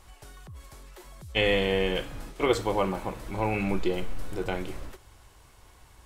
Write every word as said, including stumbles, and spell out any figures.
Eh, creo que se puede jugar mejor. Mejor un multi ahí, de tranqui.